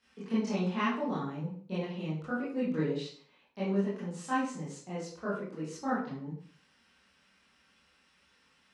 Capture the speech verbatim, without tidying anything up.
It contained half a line, in a hand perfectly British, and with a conciseness as perfectly Spartan,